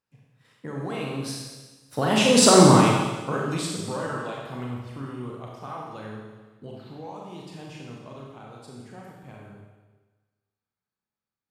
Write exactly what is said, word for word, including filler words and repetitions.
Your wings, flashing sunlight, or at least the brighter light coming through a cloud layer, will draw the attention of other pilots in the traffic pattern.